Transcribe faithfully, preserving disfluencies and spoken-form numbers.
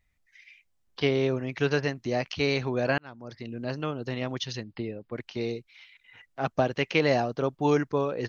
que uno incluso sentía que jugar a Amor sin Lunas no, no tenía mucho sentido, porque aparte que le da otro pulpo, es